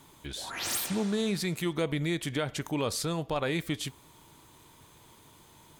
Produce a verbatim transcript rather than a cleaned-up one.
No mês em que o Gabinete de Articulação para a Efetividade